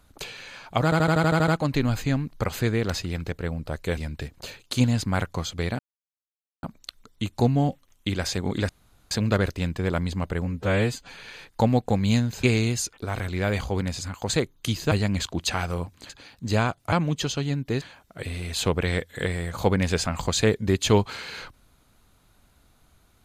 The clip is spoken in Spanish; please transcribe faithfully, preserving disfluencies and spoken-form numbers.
Ahora, a continuación, procede la siguiente pregunta, que es la siguiente. ¿Quién es Marcos Vera? Y cómo, y la, seg- y la segunda vertiente de la misma pregunta es, ¿cómo comienza? ¿Qué es la realidad de Jóvenes de San José? Quizá hayan escuchado ya a muchos oyentes eh, sobre eh, Jóvenes de San José. De hecho,